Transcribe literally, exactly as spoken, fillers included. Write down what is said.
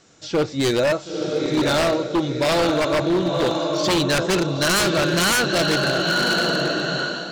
sociedad tirado, tumbado, vagabundo, sin hacer nada, nada de nada.